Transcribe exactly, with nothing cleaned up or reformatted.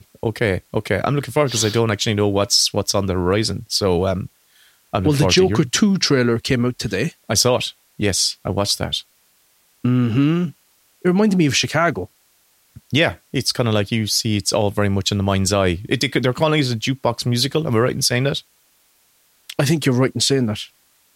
Okay, okay. I'm looking forward because I don't actually know what's what's on the horizon. So, um, I'm well, the Joker two trailer came out today. I saw it. Yes, I watched that. Mm-hmm. It reminded me of Chicago. Yeah, it's kind of like you see. It's all very much in the mind's eye. It, they're calling it a jukebox musical. Am I right in saying that? I think you're right in saying that.